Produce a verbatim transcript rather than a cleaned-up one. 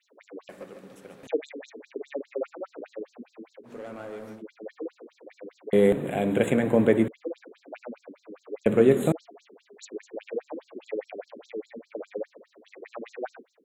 Eh, en régimen competitivo de proyecto.